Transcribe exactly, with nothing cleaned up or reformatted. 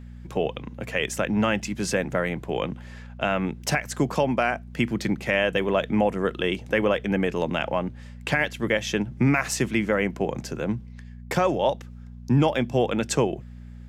important. Okay, it's like ninety percent very important. Um, tactical combat, people didn't care. They were like moderately. They were like in the middle on that one. Character progression, massively very important to them. Co-op, not important at all.